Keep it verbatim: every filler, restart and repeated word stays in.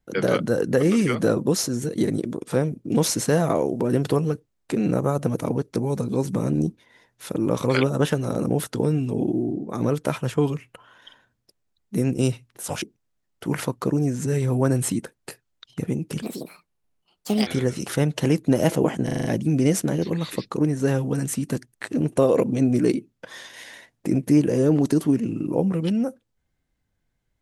ده ده ده ده فكر ايه كده. ده؟ بص ازاي يعني، ب- فاهم، نص ساعة وبعدين بتقول لك ان بعد ما اتعودت بعدك غصب عني، فاللي خلاص حلو. بقى يا باشا، انا انا موفت اون وعملت احلى شغل. بعدين ايه صح. تصحي تقول فكروني ازاي، هو انا نسيتك؟ يا بنت اللذينة، يا بنت اللذينة، فاهم، كلتنا قفا واحنا قاعدين بنسمع كده، تقول لك فكروني ازاي، هو انا نسيتك؟ انت اقرب مني ليا، تنتهي الايام وتطوي العمر بينا.